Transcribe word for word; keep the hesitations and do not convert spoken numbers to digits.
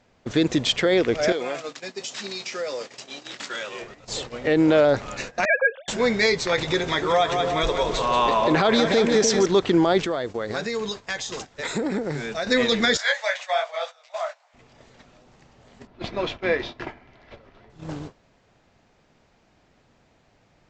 Vintage trailer too. I have a vintage teeny trailer. Teeny trailer with a swing. And uh, I swing made so I could get it in my garage like my other boats. Oh, and how do you think this would look in my driveway? Huh? I think it would look excellent. I think it would look nice in anybody's driveway other than mine. There's no space.